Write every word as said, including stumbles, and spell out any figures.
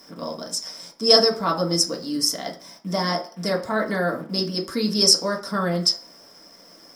vulvas. The other problem is what you said, that their partner, maybe a previous or current